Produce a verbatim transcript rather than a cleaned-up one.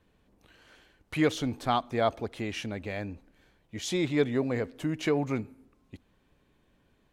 Pearson tapped the application again. You see here you only have two children.